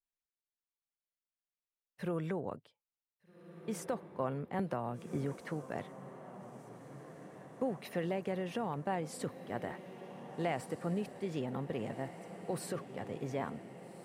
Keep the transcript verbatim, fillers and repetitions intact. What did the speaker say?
Prolog. I Stockholm en dag i oktober. Bokförläggare Ramberg suckade, läste på nytt igenom brevet och suckade igen.